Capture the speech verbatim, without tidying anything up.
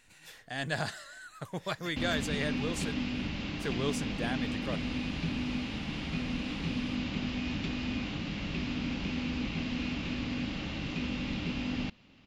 And uh, away we go. So you had Wilson to Wilson damage across.